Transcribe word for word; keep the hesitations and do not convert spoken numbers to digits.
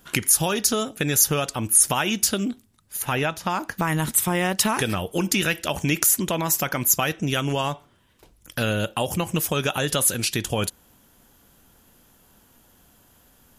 Gibt's heute, wenn ihr es hört, am zweiten Feiertag. Weihnachtsfeiertag. Genau. Und direkt auch nächsten Donnerstag am zweiten Januar äh, auch noch eine Folge Alters entsteht heute.